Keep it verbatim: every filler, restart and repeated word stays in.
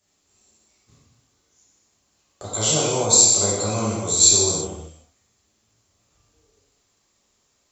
покажи новости про экономику за сегодня